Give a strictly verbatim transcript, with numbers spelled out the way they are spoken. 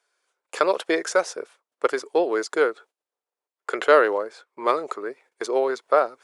cannot be excessive, but is always good. Contrariwise, melancholy is always bad.